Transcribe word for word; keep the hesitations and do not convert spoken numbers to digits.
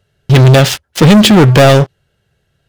him enough for him to rebel